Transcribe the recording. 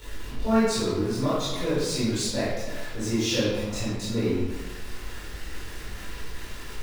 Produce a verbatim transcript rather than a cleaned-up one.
Whitehall, with as much courtesy and respect as he has shown contempt to me,